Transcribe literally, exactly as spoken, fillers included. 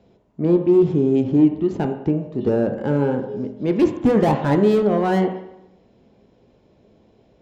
Maybe he he do something to the uh, maybe steal the honey or what.